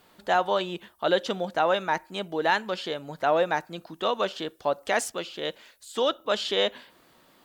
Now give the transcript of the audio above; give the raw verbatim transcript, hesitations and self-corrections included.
محتوایی، حالا چه محتوای متنی بلند باشه، محتوای متنی کوتاه باشه، پادکست باشه، صوت باشه،